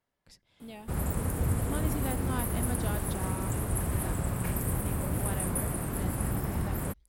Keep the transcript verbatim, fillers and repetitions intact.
Yeah. Mä olin silleen, että no, et en mä judgea, että niinku whatever.